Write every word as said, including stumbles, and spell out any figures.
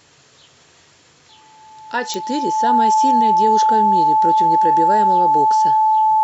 а четыре самая сильная девушка в мире против непробиваемого бокса